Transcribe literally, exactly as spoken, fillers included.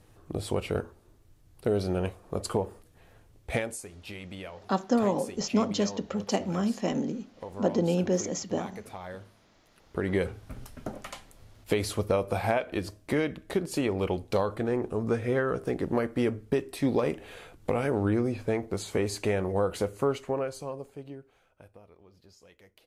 The sweatshirt. There isn't any. That's cool. Pants say J B L. After all, it's not just to protect my family, but the neighbors as well. Black attire. Pretty good. Face without the hat is good. Could see a little darkening of the hair. I think it might be a bit too light, but I really think this face scan works. At first when I saw the figure, I thought it was just like a